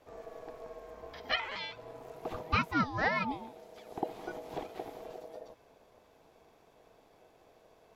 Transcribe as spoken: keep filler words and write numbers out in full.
That's a lot.